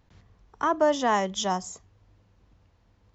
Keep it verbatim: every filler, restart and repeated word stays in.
обожаю джаз